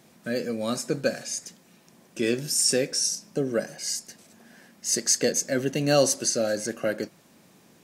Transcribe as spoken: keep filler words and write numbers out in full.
right? It wants the best. Give six the rest. Six gets everything else besides the Kragithor.